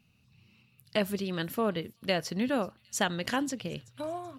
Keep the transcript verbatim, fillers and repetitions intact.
er fordi man får det der til nytår sammen med kransekage. Oh.